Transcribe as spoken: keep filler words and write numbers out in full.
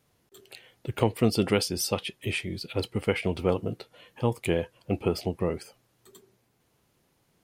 The conference addresses such issues as professional development, health care, and personal growth.